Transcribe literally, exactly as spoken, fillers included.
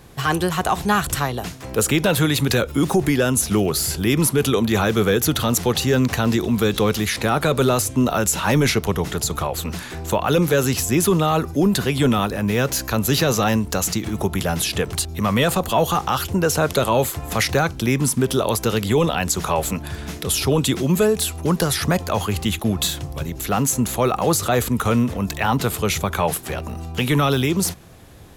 Handel hat auch Nachteile. Das geht natürlich mit der Ökobilanz los. Lebensmittel um die halbe Welt zu transportieren, kann die Umwelt deutlich stärker belasten, als heimische Produkte zu kaufen. Vor allem wer sich saisonal und regional ernährt, kann sicher sein, dass die Ökobilanz stimmt. Immer mehr Verbraucher achten deshalb darauf, verstärkt Lebensmittel aus der Region einzukaufen. Das schont die Umwelt und das schmeckt auch richtig gut, weil die Pflanzen voll ausreifen können und erntefrisch verkauft werden. Regionale Lebensmittel